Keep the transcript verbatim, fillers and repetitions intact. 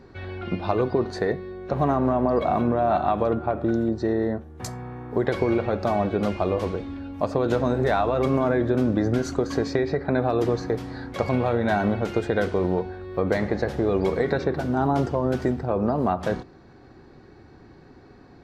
ভালো করছে, তখন আমরা আমার আমরা আবার ভাবি যে ওইটা করলে হয়তো আমার জন্য ভালো হবে। অথবা যখন দেখি আবার অন্য আরেকজন বিজনেস করছে, সে সেখানে ভালো করছে, তখন ভাবি না আমি হয়তো সেটা করব বা ব্যাংকে চাকরি করব, এটা সেটা নানান ধরনের চিন্তা ভাবনা মাথায়